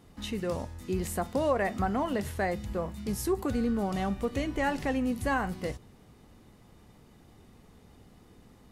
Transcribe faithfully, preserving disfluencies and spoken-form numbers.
Ci do il sapore, ma non l'effetto. Il succo di limone è un potente alcalinizzante.